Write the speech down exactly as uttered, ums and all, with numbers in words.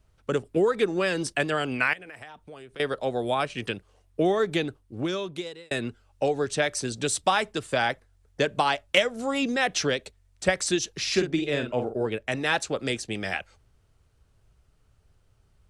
But if Oregon wins and they're a nine and a half point favorite over Washington, Oregon will get in over Texas, despite the fact that by every metric, Texas should be in over Oregon. And that's what makes me mad.